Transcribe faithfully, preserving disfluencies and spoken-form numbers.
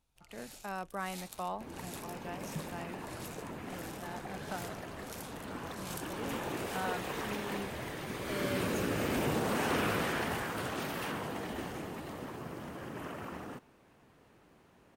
Uh, Brian McFall. I apologize if I made that up. Uh, he is